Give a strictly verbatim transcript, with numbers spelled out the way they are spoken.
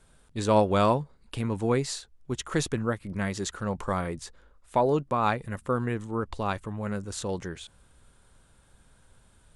"Is all well?" came a voice, which Crispin recognized as Colonel Pride's, followed by an affirmative reply from one of the soldiers.